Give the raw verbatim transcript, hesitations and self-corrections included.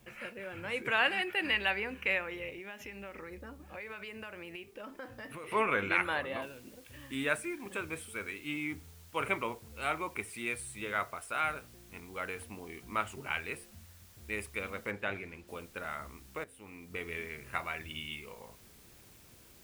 hasta arriba, ¿no? Y probablemente en el avión que, oye, iba haciendo ruido, o iba bien dormidito. Fue, fue un relajo, bien mareado, ¿no? ¿no? Y así muchas veces sucede. Y, por ejemplo, algo que sí es, llega a pasar en lugares muy más rurales, es que de repente alguien encuentra, pues, un bebé de jabalí o